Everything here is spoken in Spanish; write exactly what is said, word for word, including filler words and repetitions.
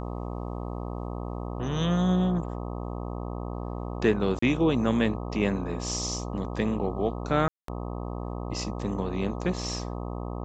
Mm, te lo digo y no me entiendes. No tengo boca. ¿Y si tengo dientes?